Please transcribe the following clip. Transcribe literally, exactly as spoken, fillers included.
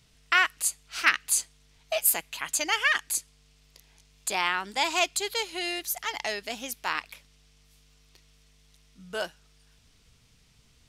At hat. It's a cat in a hat. Down the head to the hooves and over his back. B.